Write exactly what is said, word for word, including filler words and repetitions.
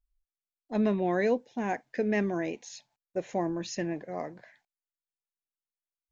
A memorial plaque commemorates the former synagogue.